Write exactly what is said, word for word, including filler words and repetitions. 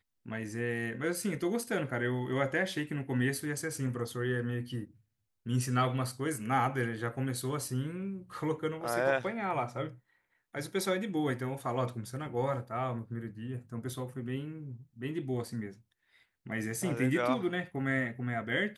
Mas é, mas assim, eu tô gostando, cara. Eu, eu até achei que no começo ia ser assim, o professor ia meio que me ensinar algumas coisas, nada, ele já começou assim, colocando Ah, você pra é? apanhar lá, sabe? Mas o pessoal é de boa, então eu falo, ó, tô começando agora, tal, meu primeiro dia. Então o pessoal foi bem, bem de boa assim mesmo. Mas é Ah, assim, tem de legal. tudo, né? Como é, como é aberto.